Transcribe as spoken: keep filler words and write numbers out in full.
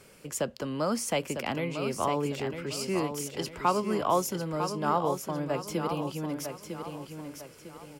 Except the most psychic Except energy most of all leisure pursuits is probably also the most novel form of activity in human activity.